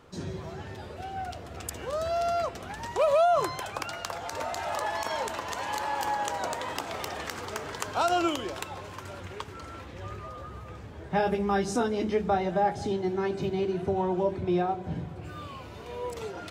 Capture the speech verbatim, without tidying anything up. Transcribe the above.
Hallelujah. Having my son injured by a vaccine in nineteen eighty-four woke me up.